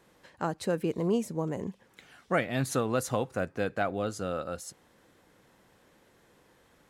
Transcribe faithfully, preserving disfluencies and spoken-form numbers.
uh, to a Vietnamese woman. Right, and so let's hope that that, that was a, a